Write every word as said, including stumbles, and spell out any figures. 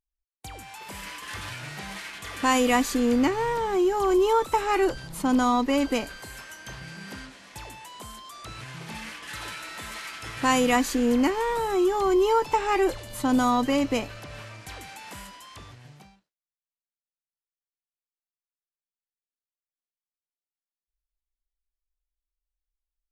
かいらしいなあ、ようにおたはる、そのおべべ。かいらしいなあ、ようにおたはる、そのおべべ。